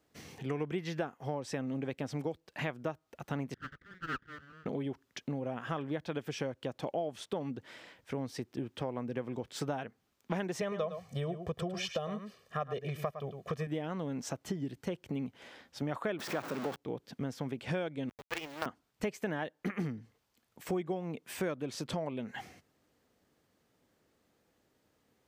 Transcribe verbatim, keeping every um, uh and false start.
Lollobrigida har sen under veckan som gått hävdat att han inte och gjort några halvhjärtade försök att ta avstånd från sitt uttalande. Det har väl gått sådär. Vad hände sen då? Jo, på torsdagen hade Il Fatto Quotidiano en satirteckning som jag själv skrattade gott åt, men som fick högen att brinna. Texten är få igång födelsetalen.